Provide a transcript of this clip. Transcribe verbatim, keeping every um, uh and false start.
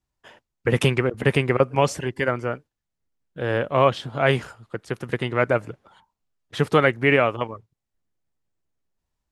بريكنج بريكنج باد مصري كده من زمان. اه آه، ش... اي كنت شفت بريكنج باد قبل. شفته وانا كبير يا طبعا.